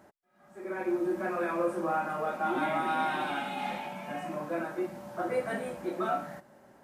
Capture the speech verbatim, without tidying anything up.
segera diwujudkan oleh Allah Subhanahu wa taala. Dan semoga nanti tapi tadi Iqbal